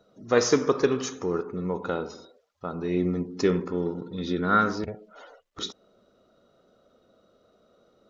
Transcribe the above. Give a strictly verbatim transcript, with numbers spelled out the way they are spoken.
vai sempre bater no desporto, no meu caso. Pá, andei muito tempo em ginásio,